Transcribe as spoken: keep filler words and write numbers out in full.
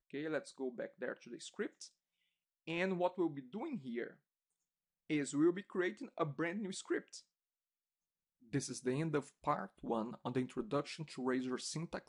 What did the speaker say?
Okay, let's go back there to the script. And what we'll be doing here is we'll be creating a brand new script. This is the end of part one on the introduction to Razor syntax